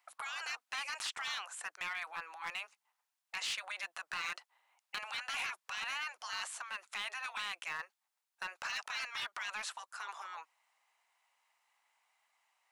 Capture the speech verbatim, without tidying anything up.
"I've grown up big and strong," said Mary one morning, as she weeded the bed, "and when they have budded and blossomed and faded away again, then Papa and my brothers will come home."